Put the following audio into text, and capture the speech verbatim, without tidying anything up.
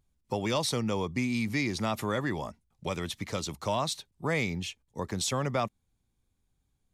But we also know a B E V is not for everyone, whether it's because of cost, range, or concern about